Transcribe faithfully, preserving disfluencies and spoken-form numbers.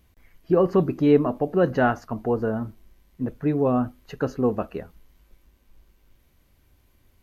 He also became a popular jazz composer in the pre-war Czechoslovakia.